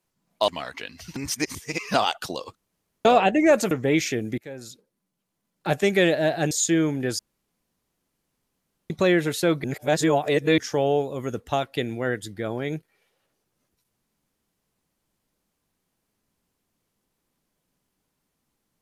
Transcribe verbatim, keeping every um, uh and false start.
a margin. Not close. No, I think that's observation because I think an assumed is players are so good at control over the puck and where it's going.